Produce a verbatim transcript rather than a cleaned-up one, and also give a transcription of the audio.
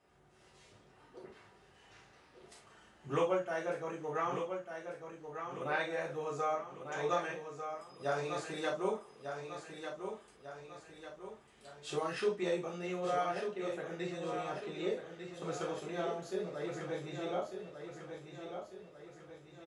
Global tiger recovery programme global tiger recovery programme बनाया गया है दो हज़ार चौदह में। यानी इसके लिए आप लोग यानी इसके लिए आप लोग यानी इसके लिए आप लोग शिवांशु पीआई बंद नहीं हो रहा है, केवल फैकल्टी चेंज हो रही है आपके लिए। समस्या को सुनिए आराम से, बताइए, फीडबैक दीजिएगा बताइए फीडबैक दीजिएगा बताइए फीडबैक दीजिएगा।